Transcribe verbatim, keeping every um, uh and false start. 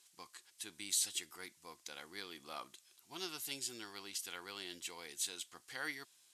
book to be such a great book that I really loved. One of the things in the release that I really enjoy, it says, prepare your